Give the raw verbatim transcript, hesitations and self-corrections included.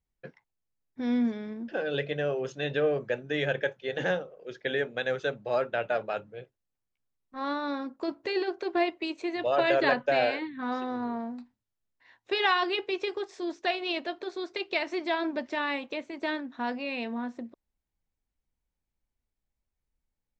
हम्म हम्म। लेकिन उसने जो गंदी हरकत की ना, उसके लिए मैंने उसे बहुत डांटा बाद में। हाँ, कुत्ते लोग तो भाई पीछे जब बहुत पड़ डर लगता जाते है। हैं, हाँ, फिर आगे पीछे कुछ सोचता ही नहीं है, तब तो सोचते कैसे जान बचाए, कैसे जान भागे वहां से।